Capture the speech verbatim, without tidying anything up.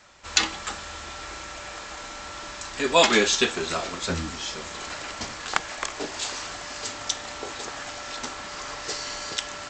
It won't be as stiff as that one, so. Mm.